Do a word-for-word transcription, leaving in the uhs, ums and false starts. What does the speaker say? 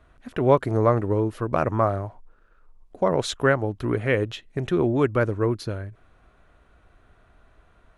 After walking along the road for about a mile, Quarles scrambled through a hedge into a wood by the roadside.